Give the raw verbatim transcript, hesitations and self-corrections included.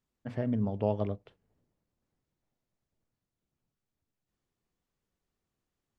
أنا فاهم الموضوع غلط.